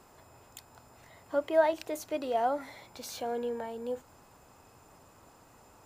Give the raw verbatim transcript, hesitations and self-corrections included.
Hope you liked this video, just showing you my new